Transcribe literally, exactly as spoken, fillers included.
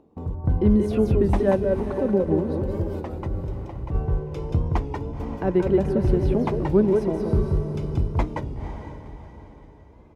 Émission spéciale Octobre Rose avec l'association Renaissance.